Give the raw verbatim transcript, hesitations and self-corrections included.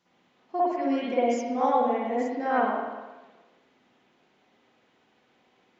Hopefully they're smaller than snow.